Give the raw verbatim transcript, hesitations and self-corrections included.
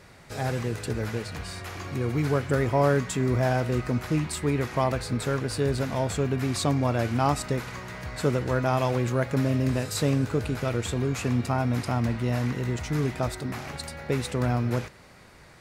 additive to their business. You know, we work very hard to have a complete suite of products and services, and also to be somewhat agnostic, so that we're not always recommending that same cookie cutter solution time and time again. It is truly customized based around what